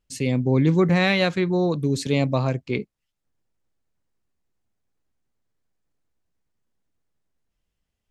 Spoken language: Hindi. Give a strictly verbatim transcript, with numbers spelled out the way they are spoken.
से हैं, बॉलीवुड हैं या फिर वो दूसरे हैं बाहर के?